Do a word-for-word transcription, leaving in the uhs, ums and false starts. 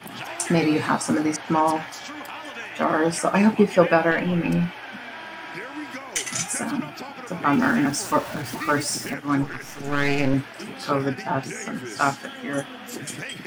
maybe you have some of these small jars. So I hope you feel better, Amy. It's, um, it's a bummer, and of course everyone gets worried and take COVID tests and stuff if you're